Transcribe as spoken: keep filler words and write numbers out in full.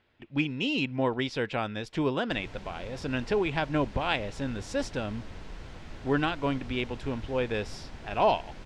we need more research on this to eliminate the bias, and until we have no bias in the system, we're not going to be able to employ this at all.